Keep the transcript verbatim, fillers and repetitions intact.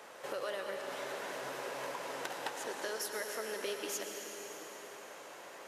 but whatever. So those were from the babysitter.